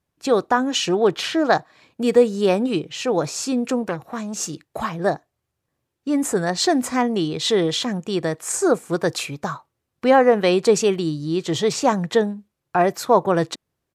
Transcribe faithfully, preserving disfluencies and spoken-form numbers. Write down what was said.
就当食物吃了，你的言语是我心中的欢喜快乐。因此呢，圣餐礼是上帝的赐福的渠道。不要认为这些礼仪只是象征，而错过了